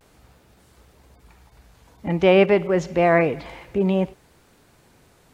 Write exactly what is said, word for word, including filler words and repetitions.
And David was buried beneath